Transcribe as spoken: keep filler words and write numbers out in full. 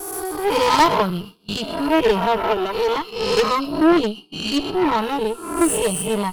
ହେଲା ପରେ ଈଶ୍ୱର ଦେହ ଭଲ ହେଲା ଏବଂ ପୁଣି ଦୀପୁ ମନରେ ଖୁସି ଆସିଲା।